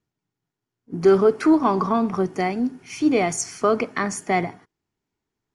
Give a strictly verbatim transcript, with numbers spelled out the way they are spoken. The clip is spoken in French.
De retour en Grande-Bretagne, Phileas Fogg installe